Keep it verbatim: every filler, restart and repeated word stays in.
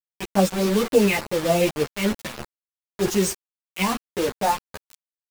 because we're looking at the way retention, which is after practice.